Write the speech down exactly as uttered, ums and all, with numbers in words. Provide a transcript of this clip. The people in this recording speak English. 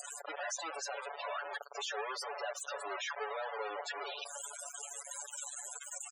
The best episode of Plan, the shores and depths of which were well known to me.